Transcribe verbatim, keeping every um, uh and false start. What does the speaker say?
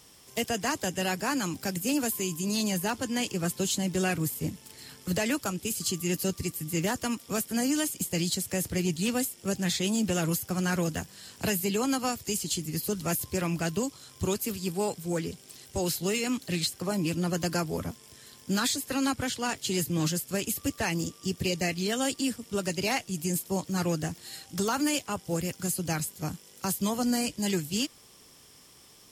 Эта дата дорога нам как день воссоединения Западной и Восточной Беларуси. В далеком тысяча девятьсот тридцать девятом восстановилась историческая справедливость в отношении белорусского народа, разделенного в тысяча девятьсот двадцать первом году против его воли по условиям Рижского мирного договора. Наша страна прошла через множество испытаний и преодолела их благодаря единству народа, главной опоре государства, основанной на любви